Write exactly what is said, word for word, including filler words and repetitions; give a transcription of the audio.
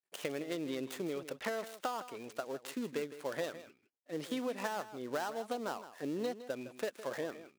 came an Indian to me with a pair of stockings that were too big for him, and he would have me ravel them out and knit them fit for him.